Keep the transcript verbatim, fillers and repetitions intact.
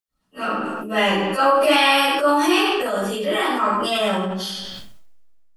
Ngọt và câu ca, câu hát đồ thì rất là ngọt ngào.